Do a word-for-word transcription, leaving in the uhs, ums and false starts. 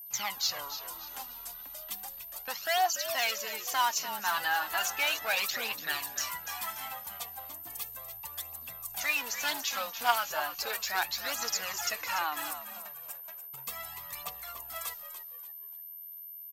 potential. The first phase is certain manner as gateway treatment. Dream Central Plaza to attract visitors to come.